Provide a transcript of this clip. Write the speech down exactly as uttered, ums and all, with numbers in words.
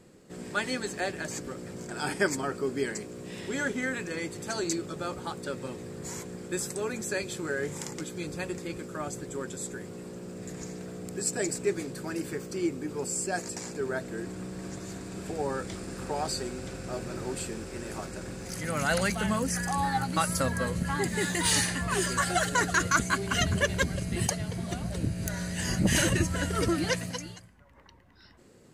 My name is Ed Estabrook. And I am Marco Beery. We are here today to tell you about Hot Tub Boat, this floating sanctuary which we intend to take across the Georgia Strait. This Thanksgiving twenty fifteen, we will set the record for crossing of an ocean in a hot tub. You know what I like the most? Oh, hot tub boat.